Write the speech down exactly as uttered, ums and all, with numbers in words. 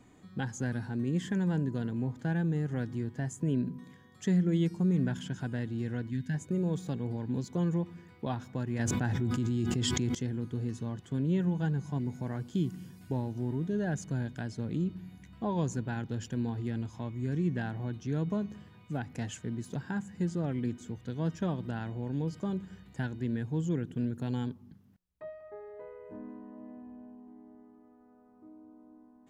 محضر همه شنوندگان محترم رادیو تصنیم، چهل و یکمین بخش خبری رادیو تصنیم استان هرمزگان رو با اخباری از پهلوگیری کشتی چهل و دو هزار تنی روغن خام خوراکی با ورود دستگاه قضایی، آغاز برداشت ماهیان خاویاری در حاجی‌آباد و کشف بیست و هفت هزار لیتر سوخت قاچاق در هرمزگان تقدیم حضورتون میکنم.